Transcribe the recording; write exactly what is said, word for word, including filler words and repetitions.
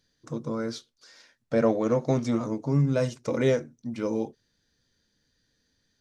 todo eso. Pero bueno, continuando con la historia, yo